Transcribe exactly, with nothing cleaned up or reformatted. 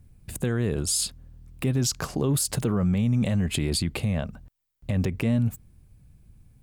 If there is, get as close to the remaining energy as you can, and again,